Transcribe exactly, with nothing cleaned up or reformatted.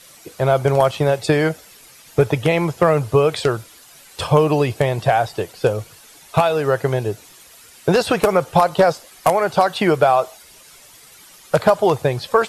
and I've been watching that too. But the Game of Thrones books are totally fantastic, so highly recommended. And this week on the podcast, I want to talk to you about a couple of things. First